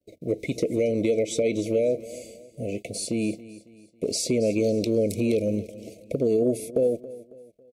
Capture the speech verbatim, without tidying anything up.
repeat it round the other side as well. As you can see, the same again going here on probably all, all